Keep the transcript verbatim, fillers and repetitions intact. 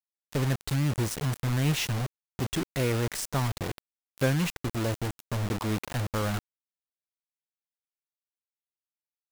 Having obtained this information, the two Eireks started, furnished with letters from the Greek emperor.